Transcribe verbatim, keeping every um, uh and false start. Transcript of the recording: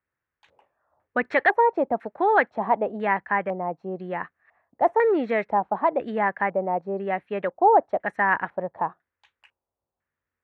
Wacce ƙasa ce ta fi kowacce haɗa iyaka da Najeriya? Ƙasar Nijar ta fi haɗa iyaka da Najeriya fiye da kowace ƙasa a Afirka.